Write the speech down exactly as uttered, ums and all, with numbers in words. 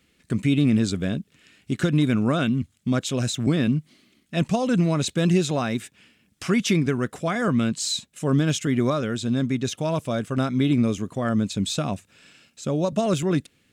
competing in his event. He couldn't even run, much less win. And Paul didn't want to spend his life preaching the requirements for ministry to others and then be disqualified for not meeting those requirements himself. So what Paul is really